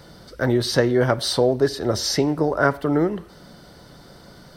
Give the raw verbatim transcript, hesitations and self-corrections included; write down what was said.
And you say you have sold this in a single afternoon?